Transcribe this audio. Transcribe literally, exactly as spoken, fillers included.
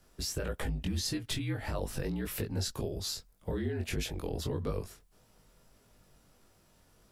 that are conducive to your health and your fitness goals, or your nutrition goals, or both.